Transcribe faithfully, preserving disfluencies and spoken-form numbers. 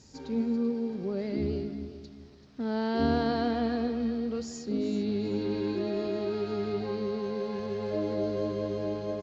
Still wait and see.